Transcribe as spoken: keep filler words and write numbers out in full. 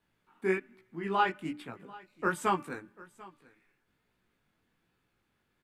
that we like each other or something.